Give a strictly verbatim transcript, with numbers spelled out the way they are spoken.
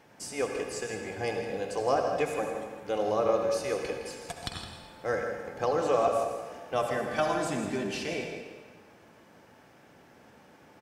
seal kit sitting behind it, and it's a lot different than a lot of other seal kits. All right, impeller's off. Now if your impeller's in good shape,